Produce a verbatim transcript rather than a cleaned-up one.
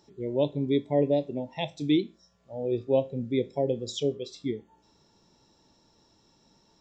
You're welcome to be a part of that. They don't have to be. Always welcome to be a part of the service here.